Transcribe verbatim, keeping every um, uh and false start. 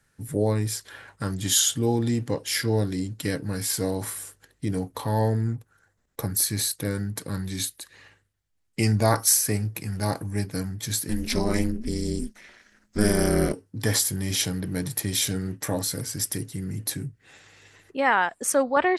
voice and just slowly but surely get myself, you know, calm, consistent, and just in that sync, in that rhythm, just enjoying the the destination the meditation process is taking me to. Yeah. So what are